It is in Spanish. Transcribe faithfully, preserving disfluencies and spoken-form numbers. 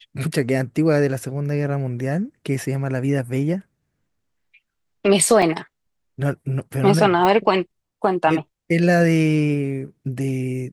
mucha que es antigua de la Segunda Guerra Mundial, que se llama La vida es bella. Me suena, No, no, pero me no la suena. A ver, cuen- es, cuéntame. es la de, de